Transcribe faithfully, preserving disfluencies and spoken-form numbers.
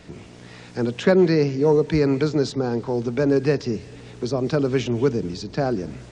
And a trendy European businessman called the Benedetti was on television with him. He's Italian.